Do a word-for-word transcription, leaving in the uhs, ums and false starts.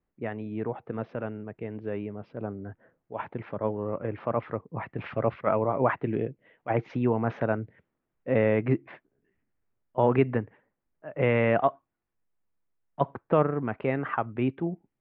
يعني رحت مثلا مكان زي مثلا واحة الفراورة الفرافرة واحة الفرافرة أو را- واحة ال... واحة سيوة مثلا. اه ج- آه، جدا. آه، أ- أكتر مكان حبيته